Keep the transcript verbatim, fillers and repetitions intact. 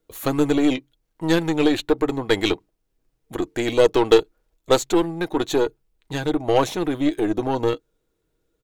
എന്ന നിലയിൽ ഞാൻ നിങ്ങളെ ഇഷ്ടപ്പെടുന്നുണ്ടെങ്കിലും വൃത്തിയില്ലാത്തോണ്ട് റെസ്റ്റോറന്റിനെ കുറിച്ച് ഞാനൊരു മോശം റിവ്യൂ എഴുതുമോന്ന്